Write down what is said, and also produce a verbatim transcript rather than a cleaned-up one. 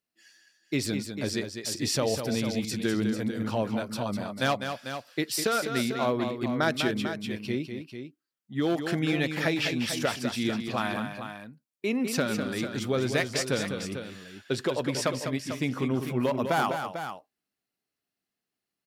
isn't, isn't as it is, is so often easy to do and, and, and carving that time out. Now, now, now it's certainly, I would imagine, Nikki, your communication strategy and plan, internally as well as externally, has got to be something that you think an awful lot about.